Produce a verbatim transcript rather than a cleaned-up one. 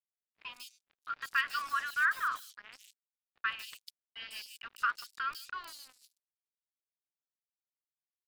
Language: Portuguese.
Apesar de um molho normal, né? Mas é, eu faço tanto